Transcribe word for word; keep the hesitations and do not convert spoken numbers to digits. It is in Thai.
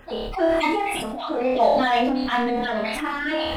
คืออันที่สีชมพูคือโตมาอะไรมีอันนึงอะไรไม่ใช่